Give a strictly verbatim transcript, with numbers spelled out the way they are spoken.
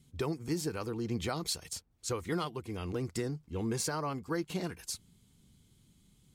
don't visit other leading job sites. So if you're not looking on LinkedIn, you'll miss out on great candidates